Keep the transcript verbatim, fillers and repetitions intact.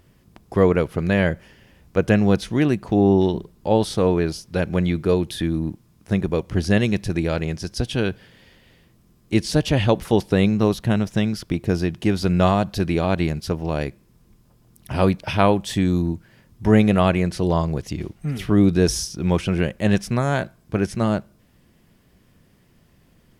grow it out from there. But then what's really cool also is that when you go to think about presenting it to the audience, it's such a it's such a helpful thing, those kind of things, because it gives a nod to the audience of like how how to bring an audience along with you mm. through this emotional journey. And it's not, but it's not,